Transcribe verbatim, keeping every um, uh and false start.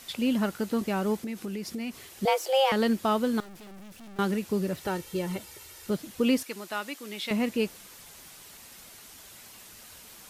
अश्लील हरकतों के आरोप में पुलिस ने लेस्ली एलन पावल नाम के अमेरिकी नागरिक को गिरफ्तार किया है। तो पुलिस के मुताबिक उन्हें शहर के